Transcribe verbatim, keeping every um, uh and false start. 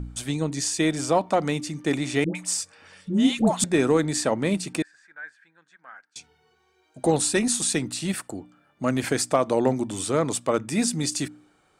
vinham de seres altamente inteligentes e considerou inicialmente que esses sinais vinham de Marte. O consenso científico, manifestado ao longo dos anos para desmistificar